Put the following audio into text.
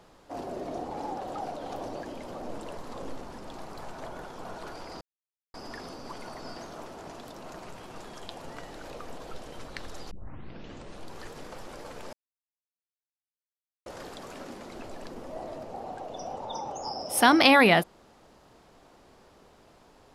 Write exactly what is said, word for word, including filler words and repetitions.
Some areas